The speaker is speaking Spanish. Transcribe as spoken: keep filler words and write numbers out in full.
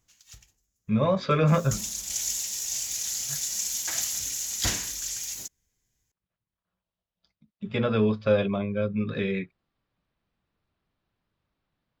No, solo... ¿Y qué no te gusta del manga? Eh,